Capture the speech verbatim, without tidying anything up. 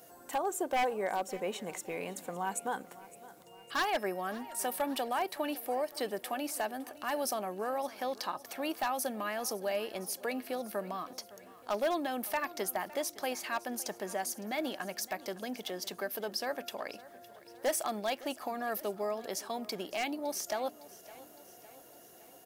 Tell us about your observation experience from last month. Hi everyone! So from July twenty-fourth to the twenty-seventh, I was on a rural hilltop three thousand miles away in Springfield, Vermont. A little known fact is that this place happens to possess many unexpected linkages to Griffith Observatory. This unlikely corner of the world is home to the annual Stella